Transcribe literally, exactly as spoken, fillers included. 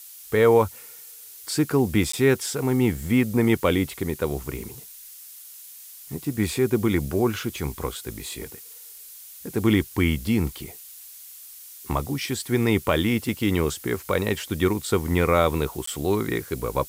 Пео — цикл бесед с самыми видными политиками того времени. Эти беседы были больше, чем просто беседы. Это были поединки. Могущественные политики, не успев понять, что дерутся в неравных условиях, ибо в